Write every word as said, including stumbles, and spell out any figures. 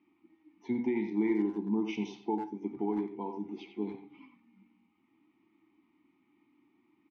Two days later, the merchant spoke to the boy about the display.